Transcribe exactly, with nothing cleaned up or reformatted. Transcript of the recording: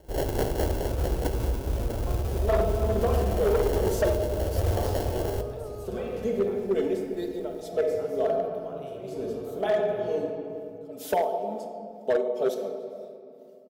To make people in the room, this, you know, this makes it like business. Imagine being confined by your postcode.